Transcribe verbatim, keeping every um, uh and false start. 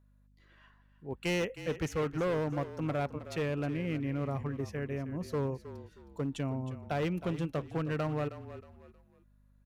ఒకే ఎపిసోడ్లో మొత్తం ర్యాపప్ చేయాలని నేను రాహుల్ డిసైడ్ అయ్యాము. సో కొంచెం టైం కొంచెం తక్కువ ఉండడం వల్ల